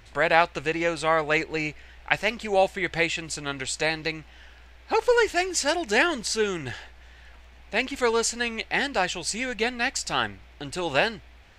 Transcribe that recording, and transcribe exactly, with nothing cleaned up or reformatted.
spread out the videos are lately. I thank you all for your patience and understanding. Hopefully things settle down soon. Thank you for listening, and I shall see you again next time. Until then.